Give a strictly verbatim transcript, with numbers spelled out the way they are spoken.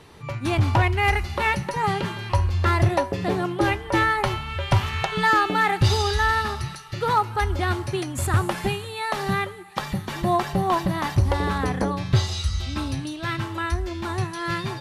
Yen bener kakang arep temenan, lamar kula go pendamping sampeyan, ngomong karo